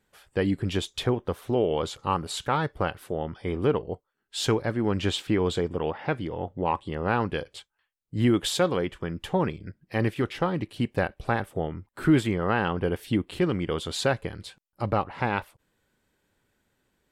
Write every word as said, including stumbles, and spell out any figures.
that you can just tilt the floors on the sky platform a little, so everyone just feels a little heavier walking around it. You accelerate when turning, and if you're trying to keep that platform cruising around at a few kilometers a second, about half